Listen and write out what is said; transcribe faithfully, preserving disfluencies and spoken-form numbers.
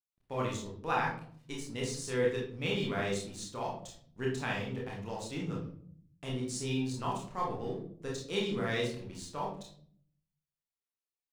Bodies look black, it's necessary that many rays be stopped, retained and lost in them, and it seems not probable that any rays can be stopped,